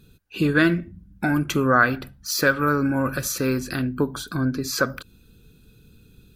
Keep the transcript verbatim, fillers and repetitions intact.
He went on to write several more essays and books on this subject.